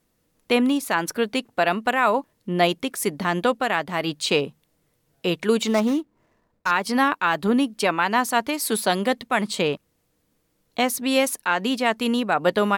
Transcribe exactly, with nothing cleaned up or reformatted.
તેમની સાંસ્કૃતિક પરંપરાઓ નૈતિક સિદ્ધાંતો પર આધારિત છે. એટલું જ નહીં, આજના આધુનિક જમાના સાથે સુસંગત પણ છે. એસબીએસ આદિજાતિની બાબતોમાં